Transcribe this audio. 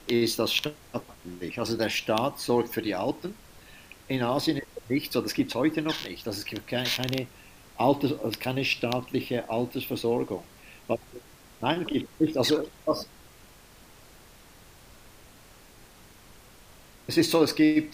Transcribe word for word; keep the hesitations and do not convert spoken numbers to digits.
ist das staatlich. Also der Staat sorgt für die Alten. In Asien ist das nicht so, das gibt es heute noch nicht. Also es gibt keine, keine, Alters, also keine staatliche Altersversorgung. Nein, gibt es nicht. Also, das, es ist so, es gibt